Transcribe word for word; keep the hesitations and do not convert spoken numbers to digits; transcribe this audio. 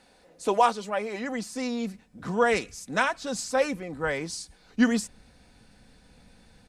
So watch this right here. You receive grace, not just saving grace. You receive